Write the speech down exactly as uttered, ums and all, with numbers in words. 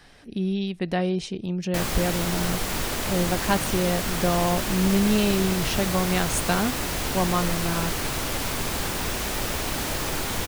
i wydaje się im, że jak pojadą na wakacje do mniejszego miasta, łamane na